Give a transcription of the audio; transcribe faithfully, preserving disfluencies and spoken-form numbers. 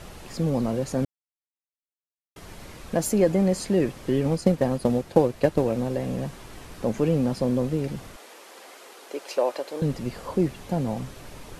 sex månader sedan. När C D:n är slut bryr hon sig inte ens om att torka tårarna längre. De får rinna som de vill. Det är klart att hon inte vill skjuta någon.